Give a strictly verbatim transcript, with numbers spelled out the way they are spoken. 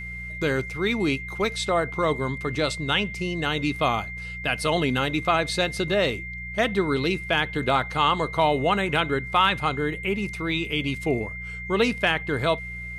Their three-week Quick Start program for just nineteen ninety-five dollars. That's only ninety-five cents a day. Head to relief factor dot com or call one eight hundred five hundred eighty-three eighty-four. Relief Factor helps